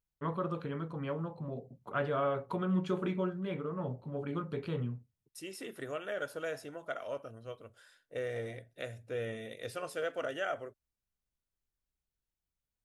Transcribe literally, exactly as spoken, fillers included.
Yo me acuerdo que yo me comía uno como, allá comen mucho frijol negro, ¿no? Como frijol pequeño. Sí, sí, frijol negro, eso le decimos caraotas nosotros. Eh, este, eso no se ve por allá,